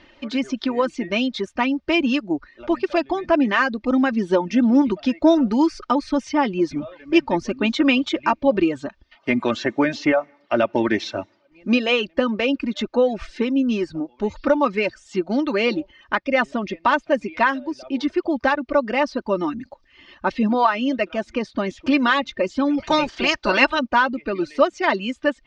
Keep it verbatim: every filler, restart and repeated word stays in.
e disse que o Ocidente está em perigo, porque foi contaminado por uma visão de mundo que conduz ao socialismo e, consequentemente, à pobreza. Em consequência, à pobreza. Milei também criticou o feminismo por promover, segundo ele, a criação de pastas e cargos e dificultar o progresso econômico. Afirmou ainda que as questões climáticas são um conflito levantado pelos socialistas